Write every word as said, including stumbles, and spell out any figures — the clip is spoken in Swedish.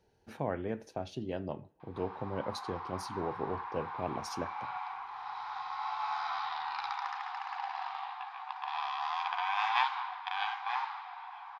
En farled tvärs igenom, och då kommer Östergötlands lov och åter på allas läppar.